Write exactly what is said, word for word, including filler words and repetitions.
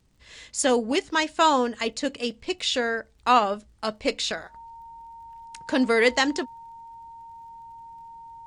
So with my phone, I took a picture of a picture, converted them to